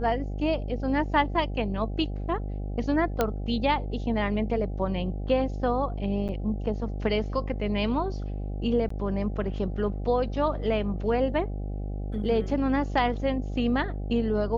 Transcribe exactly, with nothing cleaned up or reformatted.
La verdad es que es una salsa que no pica, es una tortilla y generalmente le ponen queso, eh, un queso fresco que tenemos y le ponen, por ejemplo, pollo, le envuelven, le Ujú. echan una salsa encima y luego